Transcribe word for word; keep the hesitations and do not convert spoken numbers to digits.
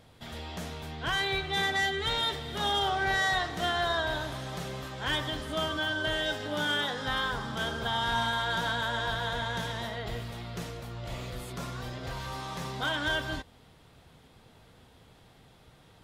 I ain't gonna live forever. I just wanna live while I'm alive. My heart is